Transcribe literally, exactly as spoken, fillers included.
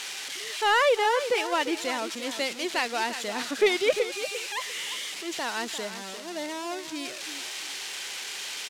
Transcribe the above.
Hi, you don't think what is it? How can you say this? I go ask you. Really? This I ask you. What the hell? He.